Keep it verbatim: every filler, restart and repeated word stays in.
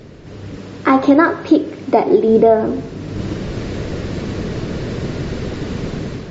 I cannot pick that leader.